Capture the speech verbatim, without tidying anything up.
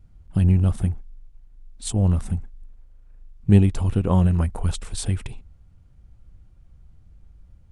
I knew nothing, saw nothing, merely tottered on in my quest for safety.